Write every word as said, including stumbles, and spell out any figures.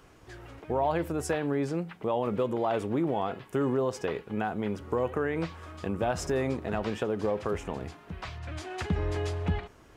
We're all here for the same reason. We all want to build the lives we want through real estate, and that means brokering, investing, and helping each other grow personally.